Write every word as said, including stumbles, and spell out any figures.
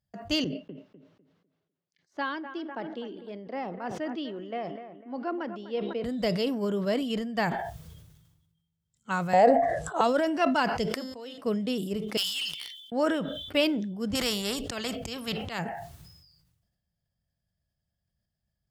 சாந்தி பட்டில் என்ற வசதியுள்ள முகமதிய பெருந்தகை ஒருவர் இருந்தார். அவர் அவுரங்காபாத்துக்கு போய் கொண்டு இருக்கையில் ஒரு பெண் குதிரையை தொலைத்து விட்டார்.